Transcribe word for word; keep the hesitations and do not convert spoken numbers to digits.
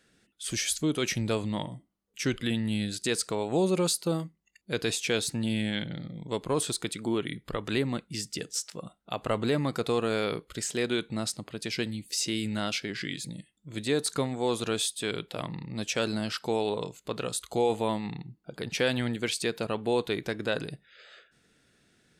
существует очень давно, чуть ли не с детского возраста. Это сейчас не вопрос из категории «проблема из детства», а проблема, которая преследует нас на протяжении всей нашей жизни. В детском возрасте, там, начальная школа, в подростковом, окончание университета, работа и так далее.